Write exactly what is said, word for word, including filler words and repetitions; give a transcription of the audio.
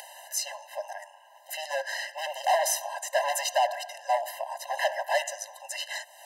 Beziehung von ein. Viele nehmen die Ausfahrt, damit sich dadurch den Lauf wahrt. Man kann ja weitersuchen, sich